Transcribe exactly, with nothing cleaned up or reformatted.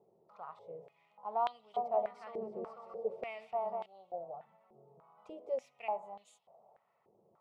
clashes, along with Italian citizens who fell in World War One. Tito's presence